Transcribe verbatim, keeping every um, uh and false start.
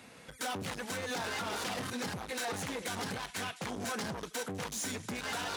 Flop in the red light, uh, in the parking lot, still got my black clock, two hundred, motherfucker, don't you see a big light?